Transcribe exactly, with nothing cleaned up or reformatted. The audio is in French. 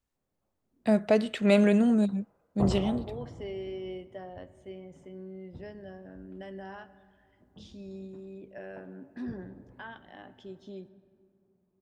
Heu, pas du tout, même le nom me me dit rien En du tout. gros, c'est tu as c'est c'est une jeune, heu, nana qui, hem, a a qui qui